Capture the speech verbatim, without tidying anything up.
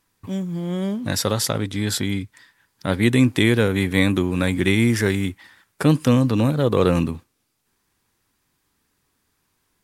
Uhum. A senhora sabe disso. E a vida inteira vivendo na igreja e cantando, não era adorando.